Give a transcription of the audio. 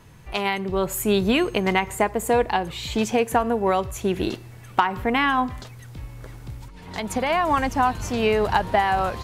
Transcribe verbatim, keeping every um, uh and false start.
And we'll see you in the next episode of She Takes on the World T V. Bye for now. And today I want to talk to you about